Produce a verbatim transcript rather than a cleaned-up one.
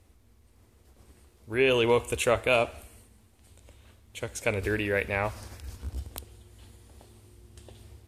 Really woke the truck up. Truck's kind of dirty right now.